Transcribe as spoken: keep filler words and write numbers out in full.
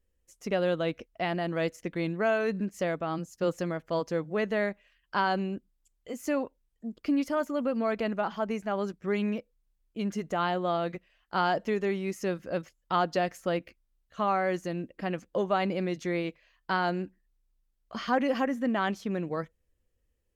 together like N N writes The Green Road, and Sarah Baum's Fill Simmer Falter Wither. Um, so can you tell us a little bit more again about how these novels bring into dialogue uh, through their use of, of objects like cars and kind of ovine imagery? Um, how do how does the non-human work?